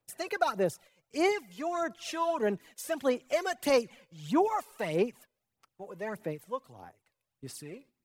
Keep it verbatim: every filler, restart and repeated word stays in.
Think about this. If your children simply imitate your faith, what would their faith look like? You see?